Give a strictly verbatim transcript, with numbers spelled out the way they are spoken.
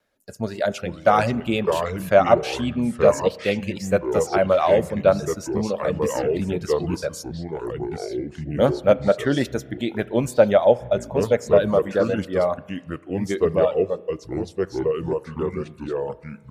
Jetzt muss ich einschränken, dahingehend verabschieden, dass ich denke, ich setze das einmal auf und dann ist es nur noch ein diszipliniertes Umsetzen. Ne? Na, natürlich, das begegnet uns dann ja auch als Kurswechsler immer wieder, wenn wir über, über, über